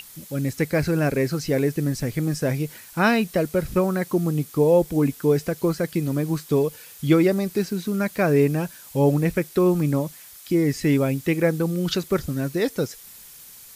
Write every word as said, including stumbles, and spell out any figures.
o en este caso en las redes sociales de mensaje a mensaje, ay, tal persona comunicó o publicó esta cosa que no me gustó, y obviamente eso es una cadena o un efecto dominó que se va integrando muchas personas de estas.